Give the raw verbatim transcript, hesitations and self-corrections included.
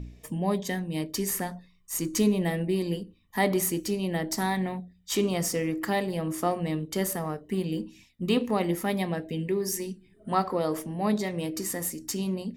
moja mia tisa sitini na mbili hadi sitini na tano chini ya serikali ya Mfalme Mtesa wa Pili, ndipo alifanya mapinduzi mwaka wa elfu moja mia tisa sitini